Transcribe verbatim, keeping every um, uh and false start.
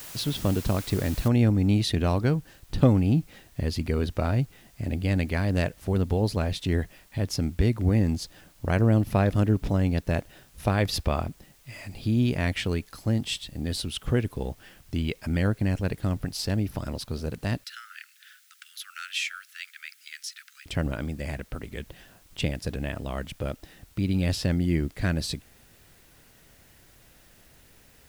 This was fun to talk to Antonio Muniz Hidalgo, Tony, as he goes by. And again, a guy that for the Bulls last year had some big wins, right around five hundred, playing at that five spot. And he actually clinched, and this was critical, the American Athletic Conference semifinals, because at that time, the Bulls were not a sure thing to make the N C double A tournament. I mean, they had a pretty good chance at an at-large, but beating S M U kind of